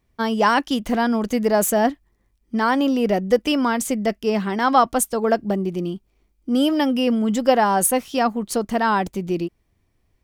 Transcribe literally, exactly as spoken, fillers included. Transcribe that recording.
ಯಾಕ್ ಈ ಥರ ನೋಡ್ತಿದೀರ ಸರ್? ನಾನಿಲ್ಲಿ ರದ್ದತಿ ಮಾಡ್ಸಿದ್ದಕ್ಕೆ ಹಣ ವಾಪಸ್ ತಗೊಳಕ್ ಬಂದಿದೀನಿ, ನೀವ್ ನಂಗೆ ಮುಜುಗರ, ಅಸಹ್ಯ ಹುಟ್ಸೋ ಥರ ಆಡ್ತಿದೀರಿ.